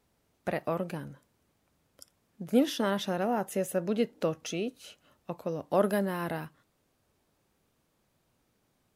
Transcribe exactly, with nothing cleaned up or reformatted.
pre orgán. Dnešná naša relácia sa bude točiť okolo organára